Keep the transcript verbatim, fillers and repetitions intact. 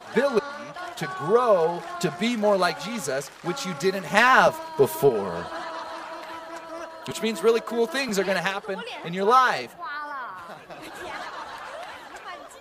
ability to grow, to be more like Jesus, which you didn't have before. Which means really cool things are going to happen in your life.